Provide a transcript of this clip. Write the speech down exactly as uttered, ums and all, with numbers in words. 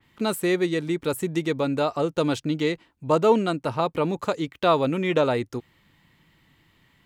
ನ ಸೇವೆಯಲ್ಲಿ ಪ್ರಸಿದ್ಧಿಗೆ ಬಂದ ಅಲ್ತಮಷ್ನಿಗೆ ಬದೌನ್ನಂತಹ ಪ್ರಮುಖ ಇಕ್ಟಾವನ್ನು ನೀಡಲಾಯಿತು.